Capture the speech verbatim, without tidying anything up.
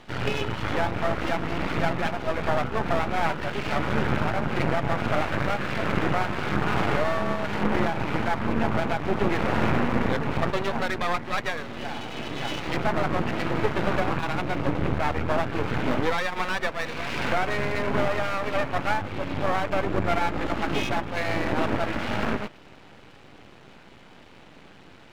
yang yang yang diangkat oleh Bawaslu melanggar. Jadi kami sekarang tidak melakukan cuma yang kita punya badan buku gitu. Jadi petunjuk dari Bawaslu aja ya? Ya, ya. Kita melakukan uji buku sesuai dengan arahan dan petunjuk dari Bawaslu. Wilayah mana aja Pak ini? Dari wilayah wilayah kota, mulai dari bundaran Senopati sampai Altar.